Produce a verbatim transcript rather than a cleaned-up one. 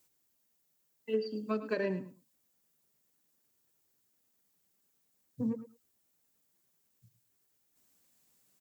ماشي فكر انت.